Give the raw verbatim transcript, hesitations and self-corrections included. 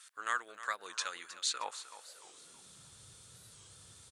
Bernardo will probably tell you himself.